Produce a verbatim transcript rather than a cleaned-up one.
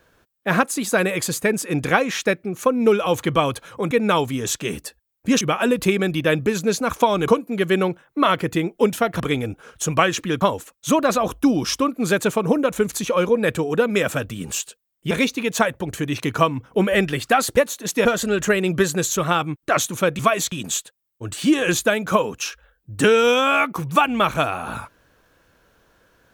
Er hat sich seine Existenz in drei Städten von Null aufgebaut und genau wie es geht. Wir über alle Themen, die dein Business nach vorne, Kundengewinnung, Marketing und Verkauf bringen, zum Beispiel Kauf, so dass auch du Stundensätze von hundertfünfzig Euro netto oder mehr verdienst. Der richtige Zeitpunkt für dich gekommen, um endlich das jetzt ist der Personal Training Business zu haben, das du verdienst. Und hier ist dein Coach, Dirk Wannmacher.